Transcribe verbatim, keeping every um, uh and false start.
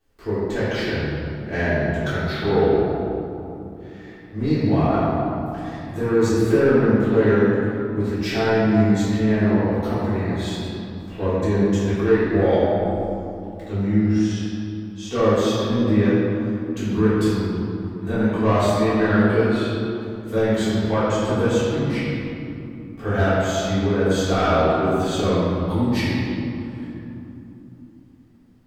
protection, and control. Meanwhile, there is a theremin player with a Chinese piano accompanist plugged into the Great Wall. The muse starts in India to Britain, then across the Americas, thanks in part to Vespucci, perhaps he would have styled with some Gucci.